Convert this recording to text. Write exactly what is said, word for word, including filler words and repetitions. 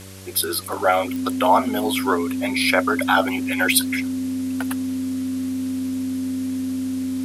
around the Don Mills Road and Sheppard Avenue intersection.